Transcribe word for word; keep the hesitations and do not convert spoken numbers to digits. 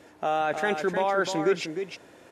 uh, trencher bar, some good. Some good